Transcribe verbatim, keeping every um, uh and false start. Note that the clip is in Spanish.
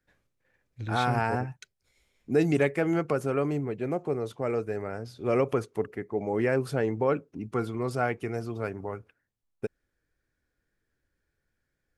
Illusion Bolt. Ah, no, y mira que a mí me pasó lo mismo. Yo no conozco a los demás, solo pues porque como vi a Usain Bolt y pues uno sabe quién es Usain Bolt.